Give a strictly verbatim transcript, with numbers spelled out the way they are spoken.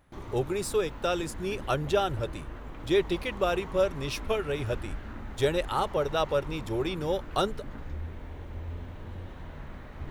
ઓગણીસો એકતાલીસની 'અંજાન' હતી, જે ટિકીટ બારી પર નિષ્ફળ રહી હતી, જેણે આ પડદા પરની જોડીનો અંત